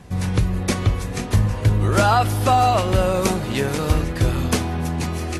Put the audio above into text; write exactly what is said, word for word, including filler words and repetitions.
where I follow you.